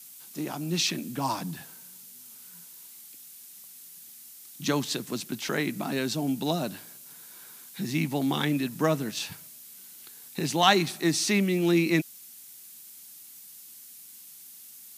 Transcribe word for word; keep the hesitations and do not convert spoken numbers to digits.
the omniscient God. Joseph was betrayed by his own blood, his evil-minded brothers. His life is seemingly in